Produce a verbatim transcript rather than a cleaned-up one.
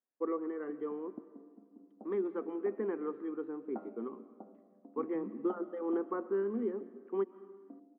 por lo general yo me gusta como que tener los libros en físico, ¿no? Porque durante una parte de mi vida, como